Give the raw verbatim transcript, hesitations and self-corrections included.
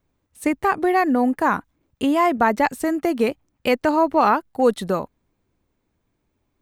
ᱥᱮᱛᱟᱜ ᱵᱮᱲᱟ ᱱᱚᱝᱠᱟ ᱮᱭᱟᱭ ᱵᱟᱡᱟᱜ ᱥᱮᱱ ᱛᱮᱜᱮ ᱮᱛᱚᱦᱚᱵᱚᱜᱼᱟ ᱠᱳᱪ ᱫᱚ ᱾